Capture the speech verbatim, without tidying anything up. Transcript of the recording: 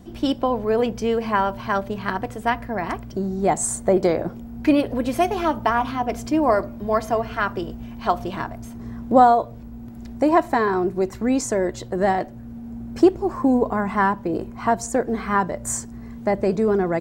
People really do have healthy habits, is that correct? Yes, they do. Can you, would you say they have bad habits too, or more so happy, healthy habits? Well, they have found with research that people who are happy have certain habits that they do on a regular